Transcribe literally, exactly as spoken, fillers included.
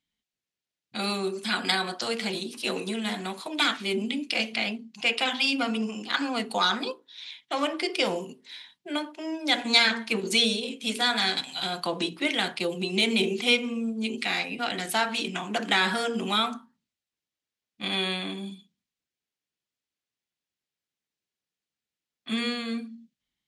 Ừ, thảo nào mà tôi thấy, kiểu như là, nó không đạt đến đến cái cái cái cà ri mà mình ăn ngoài quán ấy. Nó vẫn cứ, kiểu, nó cứ nhạt nhạt kiểu gì ấy. Thì ra là, ờ, có bí quyết là, kiểu, mình nên nếm thêm những cái, gọi là, gia vị nó đậm đà hơn, đúng không? Ừm. Ừm.